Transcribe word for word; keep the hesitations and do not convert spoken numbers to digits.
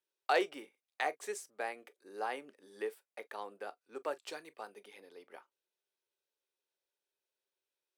ꯑꯩꯒꯤ axis bank ꯂꯥꯏꯝ ꯂꯤꯐ ꯑꯦꯀꯥꯎꯟꯠꯗ ꯂꯨꯄꯥ ꯆꯅꯤꯄꯥꯟꯗꯒꯤ ꯍꯦꯟꯅ ꯂꯩꯕ꯭ꯔꯥ?